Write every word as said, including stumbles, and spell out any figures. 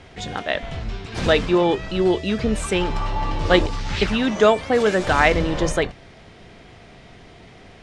version of it. Like, you'll, you will, you can sync, like, if you don't play with a guide and you just, like,